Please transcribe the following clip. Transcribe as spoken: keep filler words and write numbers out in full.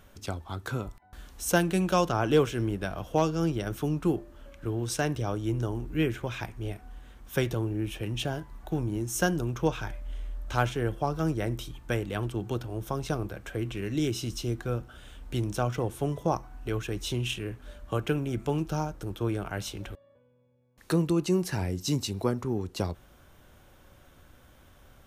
角巴克，三根高达六十米的花岗岩风柱如三条银龙跃出海面，飞腾于群山，故名三龙出海。它是花岗岩体被两组不同方向的垂直裂隙切割，并遭受风化、流水侵蚀和重力崩塌等作用而形成。更多精彩敬请关注角